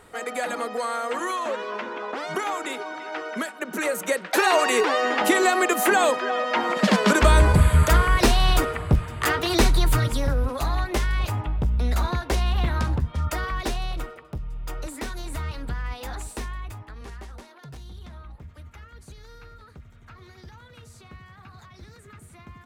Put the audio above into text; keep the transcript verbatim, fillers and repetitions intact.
Right, the girl them a go on road. Brody, make the place get cloudy. Kill them with the flow. With the bang. Darling, I've been looking for you all night and all day long. Darling, as long as I am by your side, I'm right where I'll be home. Without you, I'm a lonely shell. I lose myself.